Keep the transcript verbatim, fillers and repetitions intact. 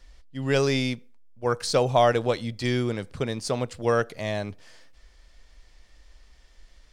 you really work so hard at what you do and have put in so much work, and